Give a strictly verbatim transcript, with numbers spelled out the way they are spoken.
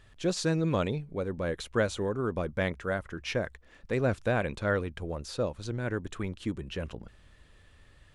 Just send the money, whether by express order or by bank draft or check. They left that entirely to oneself as a matter between Cuban gentlemen.